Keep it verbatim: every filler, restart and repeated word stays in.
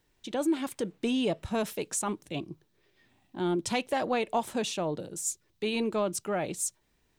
She doesn't have to be a perfect something. Um, take that weight off her shoulders. Be in God's grace.